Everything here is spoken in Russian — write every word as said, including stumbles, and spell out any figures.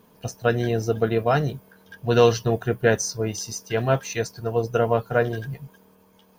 распространения заболеваний, мы должны укреплять свои системы общественного здравоохранения.